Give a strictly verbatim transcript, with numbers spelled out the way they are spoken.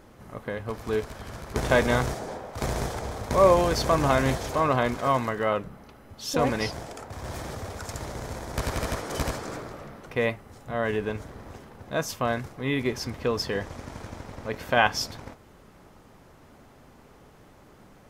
Okay, hopefully we're tied now. Whoa, it spawned behind me. Spawned behind. Oh my god. So what? Many. Okay, alrighty then. That's fine. We need to get some kills here. Like, fast.